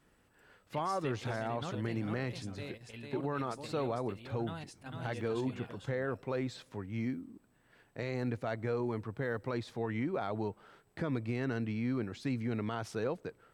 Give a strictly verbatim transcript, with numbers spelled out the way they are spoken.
Father's house are many mansions. If it, if it were not so, I would have told you. I go to prepare a place for you. And if I go and prepare a place for you, I will come again unto you and receive you unto myself, that